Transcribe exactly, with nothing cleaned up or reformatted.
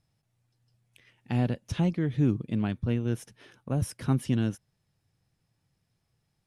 Add Tiger Who in my playlist Las Canciones.